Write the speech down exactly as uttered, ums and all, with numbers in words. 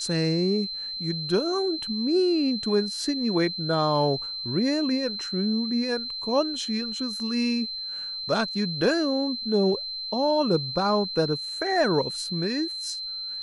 say, you don't mean to insinuate now, really and truly and conscientiously, that you don't know all about that affair of Smith's?